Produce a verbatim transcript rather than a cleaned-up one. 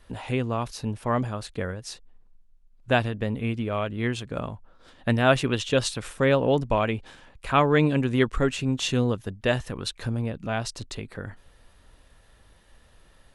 and haylofts and farmhouse garrets. That had been eighty-odd years ago, and now she was just a frail old body, cowering under the approaching chill of the death that was coming at last to take her.